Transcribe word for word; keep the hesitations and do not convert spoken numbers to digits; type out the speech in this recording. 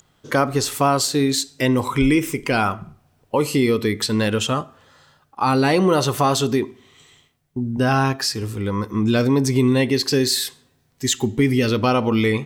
κάποιες φάσεις ενοχλήθηκα, όχι ότι ξενέρωσα, αλλά ήμουνα σε φάση ότι εντάξει ρε φίλε, δηλαδή με τις γυναίκες ξέρεις, τις σκουπίδιαζε πάρα πολύ